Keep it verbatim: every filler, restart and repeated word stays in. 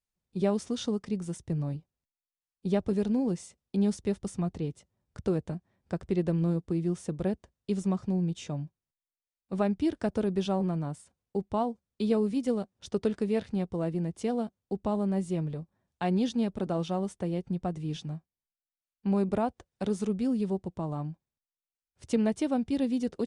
Я услышала крик за спиной. Я повернулась, и не успев посмотреть, кто это, как передо мною появился Брэд и взмахнул мечом. Вампир, который бежал на нас, упал, и я увидела, что только верхняя половина тела упала на землю, а нижняя продолжала стоять неподвижно. Мой брат разрубил его пополам. В темноте вампиры видят очень